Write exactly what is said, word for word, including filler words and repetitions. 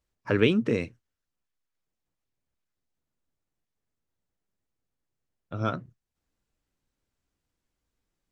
¿Al veinte? Ajá.